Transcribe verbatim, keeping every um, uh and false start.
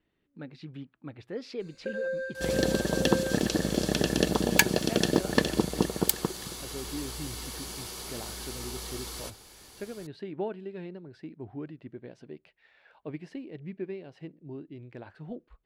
man kan sige, vi, man kan stadig se, at vi tilhører dem i dag. Altså, det er jo de, de, de galakser, der ligger tættest for os. Så kan man jo se, hvor de ligger hen, og man kan se, hvor hurtigt de bevæger sig væk. Og vi kan se, at vi bevæger os hen mod en galaksehob.